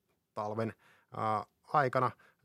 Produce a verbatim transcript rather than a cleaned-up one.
talven ää, aikana